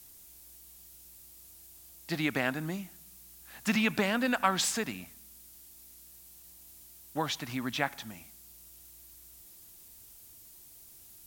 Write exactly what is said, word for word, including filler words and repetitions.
Did he abandon me? Did he abandon our city? Worse, did he reject me?